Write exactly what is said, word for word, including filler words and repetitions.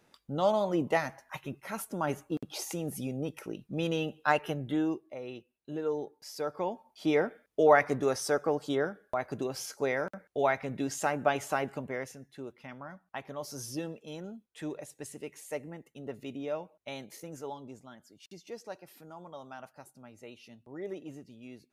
Not only that, I can customize each scene uniquely, meaning I can do a little circle here, or I could do a circle here, or I could do a square, or I can do side-by-side comparison to a camera. I can also zoom in to a specific segment in the video and things along these lines, which is just like a phenomenal amount of customization, really easy to use,